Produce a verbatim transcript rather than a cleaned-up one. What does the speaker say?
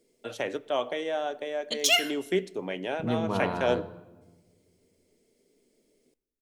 Nó sẽ giúp cho cái cái cái cái new feed của mình á nó sạch hơn.